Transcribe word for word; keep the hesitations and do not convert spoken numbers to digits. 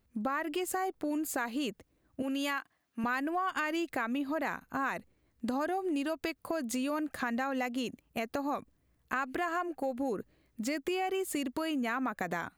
ᱵᱟᱨᱜᱮᱥᱟᱭ ᱯᱩᱱ ᱥᱟᱹᱦᱤᱛ ᱩᱱᱤᱭᱟᱜ ᱢᱟᱱᱣᱟ ᱟᱹᱨᱤ ᱠᱟᱹᱢᱤᱦᱚᱨᱟ ᱟᱨ ᱫᱷᱚᱨᱚᱢ ᱱᱤᱨᱚᱯᱮᱠᱠᱷᱚ ᱡᱤᱭᱚᱱ ᱠᱷᱟᱸᱰᱟᱣ ᱞᱟᱹᱜᱤᱫ ᱮᱛᱚᱦᱚᱵ ᱟᱵᱨᱟᱦᱟᱢ ᱠᱳᱵᱷᱩᱨ ᱡᱟᱹᱛᱤᱭᱟᱹᱨᱤ ᱥᱤᱨᱯᱟᱹᱭ ᱧᱟᱢ ᱟᱠᱟᱫᱟ ᱾